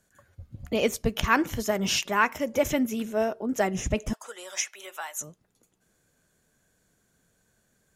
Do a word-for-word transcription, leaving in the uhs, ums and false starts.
Er ist bekannt für seine starke Defensive und seine spektakuläre Spielweise.